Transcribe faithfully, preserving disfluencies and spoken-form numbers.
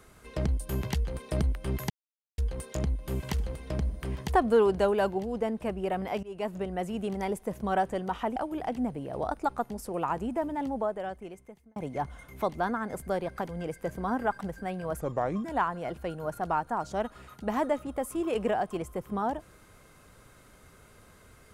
تبذل الدولة جهودا كبيرة من أجل جذب المزيد من الاستثمارات المحلية أو الأجنبية، وأطلقت مصر العديد من المبادرات الاستثمارية فضلا عن إصدار قانون الاستثمار رقم اثنين وسبعين لعام ألفين وسبعة عشر بهدف تسهيل إجراءات الاستثمار